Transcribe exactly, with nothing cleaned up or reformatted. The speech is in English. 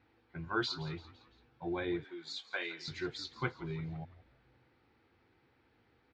Conversely, a wave whose phase drifts quickly will